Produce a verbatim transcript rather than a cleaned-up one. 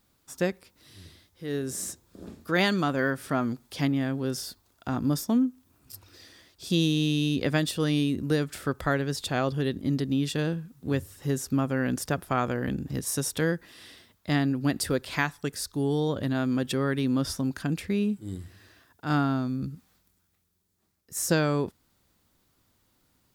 His grandmother from Kenya was uh, Muslim. He eventually lived for part of his childhood in Indonesia with his mother and stepfather and his sister, and went to a Catholic school in a majority Muslim country. Mm. Um, so